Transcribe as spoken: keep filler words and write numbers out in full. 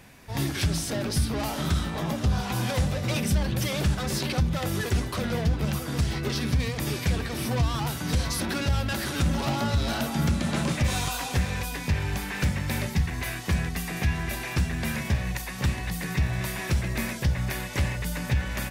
Je sais le soir, l'aube exaltée ainsi qu'un peuple de colombes. Et j'ai vu quelquefois ce que l'âme a cru voir.